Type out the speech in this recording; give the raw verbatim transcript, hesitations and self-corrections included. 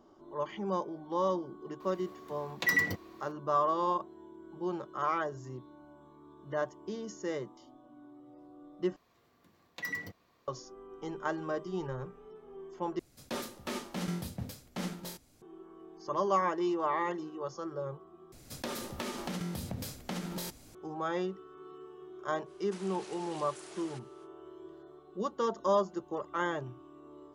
rahimahullah recorded from Al-Bara bin Azib that he said, the first in Al-Madinah from the sallallahu alayhi wa alihi wa sallam, Umayd and Ibn Umm Maktoum, who taught us the Quran